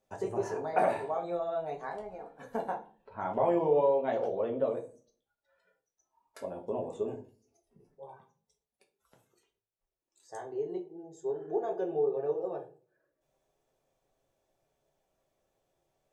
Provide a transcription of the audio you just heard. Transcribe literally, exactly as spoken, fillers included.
Trích cái sự may mắn của bao nhiêu ngày tháng anh em? Thả bao nhiêu ngày ổ đấy mới được đấy. Còn này cuốn ổ xuống này. Wow. Sáng đến nick xuống bốn năm cân mồi còn đâu nữa mà.